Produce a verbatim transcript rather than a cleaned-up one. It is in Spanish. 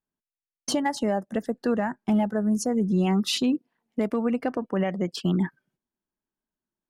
Es una ciudad-prefectura en la provincia de Jiangxi, República Popular de China.